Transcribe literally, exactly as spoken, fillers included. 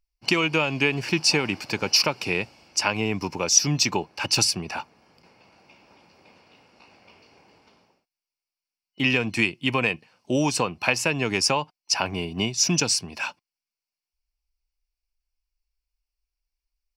육 개월도 안 된 휠체어 리프트가 추락해 장애인 부부가 숨지고 다쳤습니다. 일 년 뒤 이번엔 오 호선 발산역에서 장애인이 숨졌습니다.